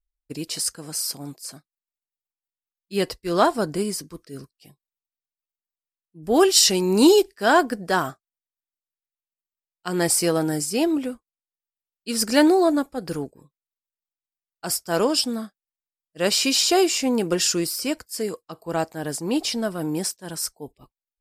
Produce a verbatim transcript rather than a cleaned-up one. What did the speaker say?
греческого солнца и отпила воды из бутылки. Больше никогда! Она села на землю и взглянула на подругу, осторожно расчищающую небольшую секцию аккуратно размеченного места раскопок.